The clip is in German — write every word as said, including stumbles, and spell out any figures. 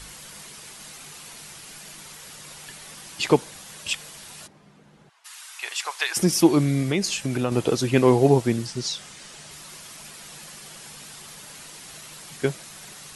Ich glaube, ich, ja, ich glaube, der ist nicht so im Mainstream gelandet, also hier in Europa wenigstens. Okay.